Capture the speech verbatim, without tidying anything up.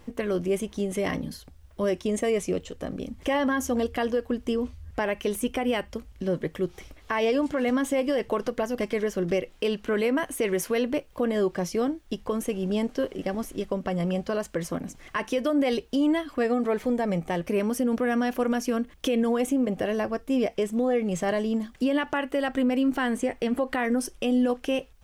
entre los diez y quince años, o de quince a dieciocho también, que además son el caldo de cultivo para que el sicariato los reclute. Ahí hay un problema serio de corto plazo que hay que resolver. El problema se resuelve con educación y con seguimiento, digamos, y acompañamiento a las personas. Aquí es donde el I N A juega un rol fundamental. Creemos en un programa de formación que no es inventar el agua tibia, es modernizar al I N A. Y en la parte de la primera infancia, enfocarnos en lo que